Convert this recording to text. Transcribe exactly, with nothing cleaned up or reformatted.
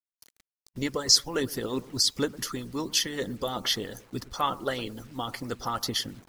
Nearby Swallowfield was split between Wiltshire and Berkshire, with Part Lane marking the partition.